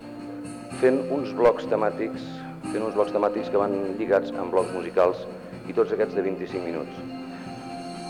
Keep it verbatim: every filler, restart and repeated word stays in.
fent uns blocs temàtics, fent uns blocs temàtics que van lligats amb blocs musicals i tots aquests de vint-i-cinc minuts.